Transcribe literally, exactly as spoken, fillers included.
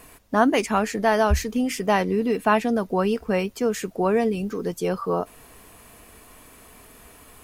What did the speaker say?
南北朝时代到室町时代屡屡发生的国一揆就是国人领主的结合。